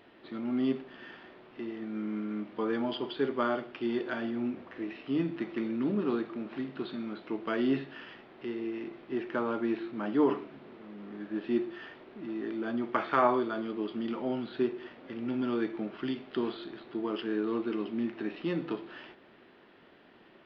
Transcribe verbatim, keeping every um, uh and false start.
Unit, eh, podemos observar que hay un creciente, que el número de conflictos en nuestro país eh, es cada vez mayor. Es decir, eh, el año pasado, el año dos mil once, el número de conflictos estuvo alrededor de los mil trescientos.